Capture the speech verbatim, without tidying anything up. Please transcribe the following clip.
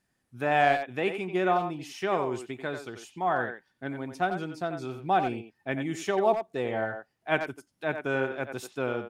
that they can get on these shows because they're smart and win tons and tons of money, and you show up there at the at the at the, the